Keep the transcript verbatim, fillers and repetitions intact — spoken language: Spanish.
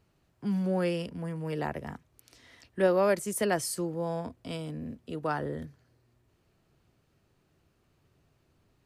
muy, muy, muy larga. Luego a ver si se las subo en igual